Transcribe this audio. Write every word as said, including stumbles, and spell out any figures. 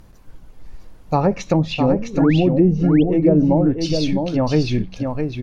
Par extension, Par extension le mot désigne également le tissu qui en résulte.